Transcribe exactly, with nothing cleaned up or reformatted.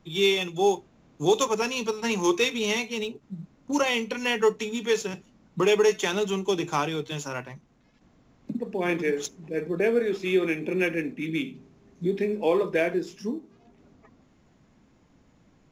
ये वो वो तो पता नहीं पता नहीं होते भी हैं कि नहीं, पूरा इंटरनेट और टीवी पे से बड़े बड़े चैनल्स उनको दिखा रहे होते हैं सारा time. The point is that whatever you see on internet and T V, you think all of that is true?